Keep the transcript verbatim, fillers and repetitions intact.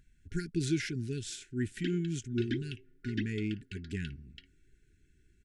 The proposition thus refused will not be made again.